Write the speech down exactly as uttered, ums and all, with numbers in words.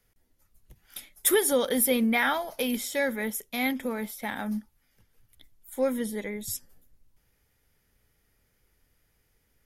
Twizel is a now a service and tourist town for visitors.